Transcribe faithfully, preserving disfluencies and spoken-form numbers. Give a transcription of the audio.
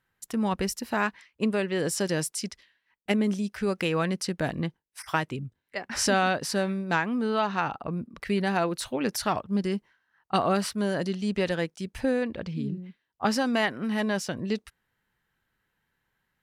bedstemor og bedstefar involveret, så er det også tit, at man lige kører gaverne til børnene fra dem. Ja. Så, så mange mødre har, og kvinder har utroligt travlt med det, og også med, at det lige bliver det rigtige pynt og det hele. Mm. Og så manden, han er sådan lidt